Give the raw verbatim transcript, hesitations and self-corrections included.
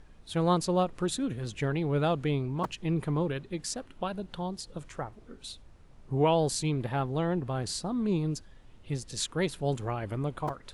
Sir Launcelot pursued his journey without being much incommoded except by the taunts of travellers, who all seemed to have learned by some means his disgraceful drive in the cart.